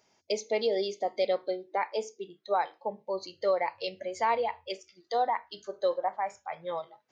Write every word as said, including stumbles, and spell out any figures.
Es periodista, terapeuta espiritual, compositora, empresaria, escritora y fotógrafa española.